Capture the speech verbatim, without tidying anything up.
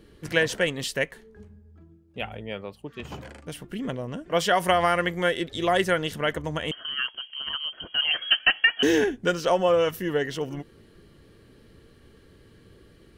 Een kleine Spain stack. Ja, ik denk dat dat goed is. Dat is wel prima dan, hè? Maar als je afvraagt waarom ik mijn Elytra niet gebruik, ik heb nog maar één. Dat is allemaal uh, vuurwerkers op de...